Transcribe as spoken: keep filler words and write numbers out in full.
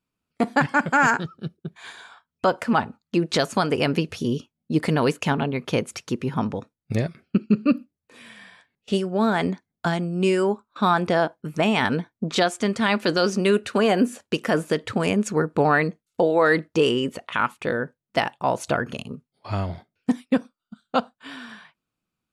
But come on, you just won the M V P. You can always count on your kids to keep you humble. Yeah. He won a new Honda van just in time for those new twins because the twins were born four days after that All-Star game. Wow.